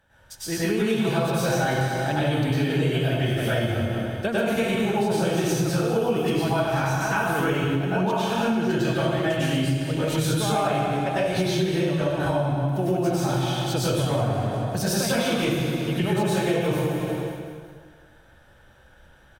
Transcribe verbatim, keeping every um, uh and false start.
It really helps us out, and you do me a big favour. Don't forget you can also listen to all of these podcasts ad-free and watch hundreds of documentaries when you subscribe at historyhit.com forward slash subscribe. As a special gift, you can also get your